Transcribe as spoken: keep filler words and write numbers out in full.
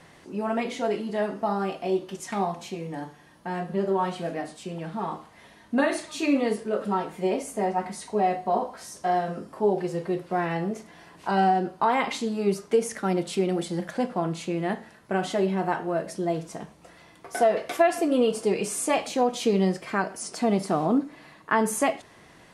You want to make sure that you don't buy a guitar tuner, um, because otherwise you won't be able to tune your harp. Most tuners look like this. There's like a square box. Um, Korg is a good brand. Um, I actually use this kind of tuner, which is a clip-on tuner, but I'll show you how that works later. So first thing you need to do is set your tuner's cal- turn it on and set